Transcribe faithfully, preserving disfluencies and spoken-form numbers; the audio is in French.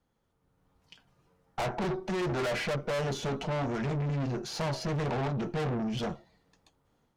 À côté de la chapelle se trouve l'église San Severo de Pérouse.